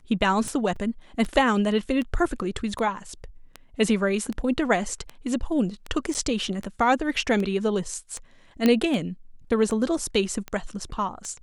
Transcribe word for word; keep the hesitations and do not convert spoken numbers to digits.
He balanced the weapon and found that it fitted perfectly to his grasp. As he raised the point to rest, his opponent took his station at the farther extremity of the lists, and again there was a little space of breathless pause.